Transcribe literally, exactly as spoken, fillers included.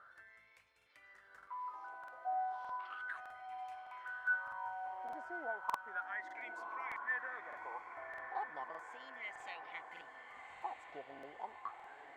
Did you see how happy that ice cream surprise made her, Gecko? I've never seen her so happy. That's given me an